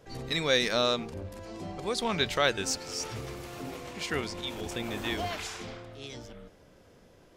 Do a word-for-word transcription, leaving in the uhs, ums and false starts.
Anyway, um, I've always wanted to try this because I'm pretty sure it was an evil thing to do.